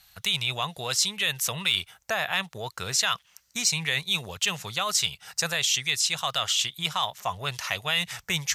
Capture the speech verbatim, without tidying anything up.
蒂尼王国新任总理戴安伯格相，一行人应我政府邀请，将在十月七号到十一号访问台湾，并